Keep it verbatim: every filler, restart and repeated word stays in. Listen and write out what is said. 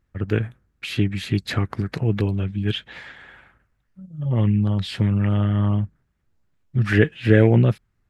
vardı. Bir şey bir şey chocolate, o da olabilir. Ondan sonra Re Reona